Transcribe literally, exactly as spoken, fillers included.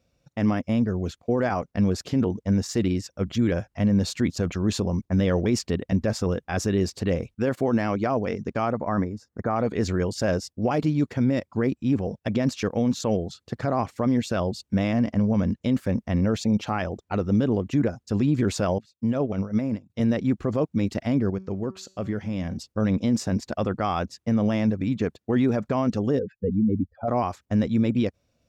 And my anger was poured out and was kindled in the cities of Judah and in the streets of Jerusalem, and they are wasted and desolate as it is today. Therefore now Yahweh, the God of armies, the God of Israel, says, why do you commit great evil against your own souls, to cut off from yourselves man and woman, infant and nursing child, out of the middle of Judah, to leave yourselves no one remaining, in that you provoke me to anger with the works of your hands, burning incense to other gods in the land of Egypt, where you have gone to live, that you may be cut off, and that you may be a